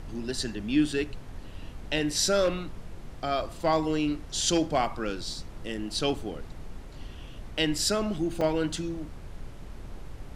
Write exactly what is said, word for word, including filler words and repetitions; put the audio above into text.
who listen to music, and some uh, following soap operas and so forth, and some who fall into